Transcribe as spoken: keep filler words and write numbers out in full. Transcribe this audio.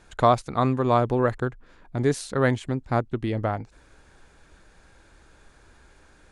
which caused an unreliable record, and this arrangement had to be abandoned.